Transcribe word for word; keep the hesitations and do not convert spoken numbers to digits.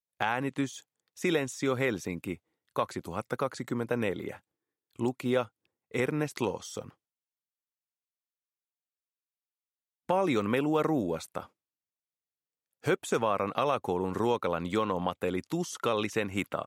Äänitys Silensio Helsinki kaksituhattakaksikymmentäneljä. Lukija Ernest Lawson. Paljon melua ruuasta. Höpsövaaran alakoulun ruokalan jono mateli tuskallisen hitaasti.